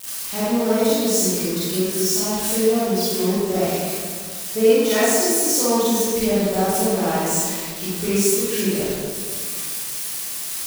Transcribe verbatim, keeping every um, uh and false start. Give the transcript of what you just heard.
Admiration is seeking to give the sight feel and strong back. Then, just as the soldiers appeared above the rise, he pressed the trigger.